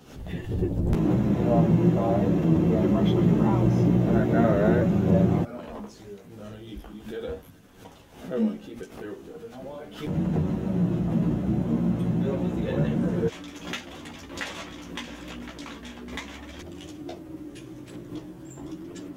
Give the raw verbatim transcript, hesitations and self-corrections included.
I know, right? No, you, you did it. I want to keep it there. I want to keep it.